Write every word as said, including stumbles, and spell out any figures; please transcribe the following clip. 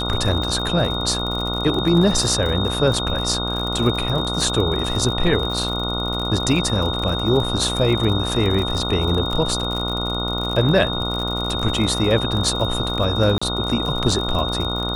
the pretender's claims, it will be necessary in the first place to recount the story of his appearance, as detailed by the authors favouring the theory of his being an impostor, and then to produce the evidence offered by those of the opposite party